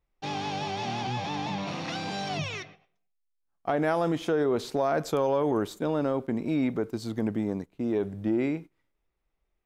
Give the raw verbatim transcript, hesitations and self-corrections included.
All right, now let me show you a slide solo. We're still in open E, but this is going to be in the key of D.